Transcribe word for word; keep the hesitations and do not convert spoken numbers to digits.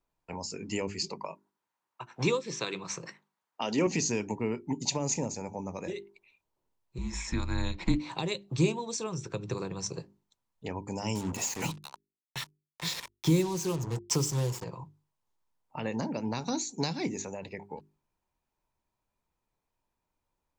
あります？ The Office とか。あ、The Office ありますね。あ、The Office 僕一番好きなんですよね、この中で。え、いいっすよね。え、あれ、ゲームオブスローンズとか見たことあります？いや、僕ないんですよ。ゲームオブスローンズめっちゃおすすめですよ。あれ、なんか長す、長いですよね、あれ結構。